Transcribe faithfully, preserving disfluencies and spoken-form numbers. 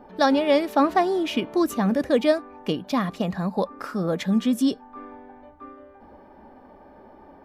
老年人防范意识不强的特征给诈骗团伙可乘之机。